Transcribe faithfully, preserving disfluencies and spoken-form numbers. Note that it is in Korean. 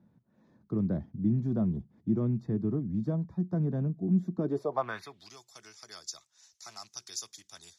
그런데 민주당이 이런 제도를 위장 탈당이라는 꼼수까지 써가면서 무력화를 하려 하자 당 안팎에서 비판이